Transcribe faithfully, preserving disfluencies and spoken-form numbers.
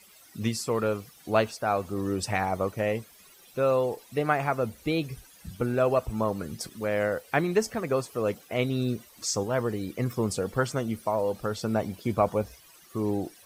these sort of lifestyle gurus have, okay? They'll, they might have a big blow-up moment where, I mean, this kind of goes for, like, any celebrity, influencer, person that you follow, person that you keep up with who